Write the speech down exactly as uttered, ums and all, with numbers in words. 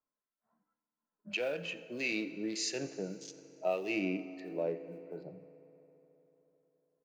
Judge Lee resentenced Ali to life in prison.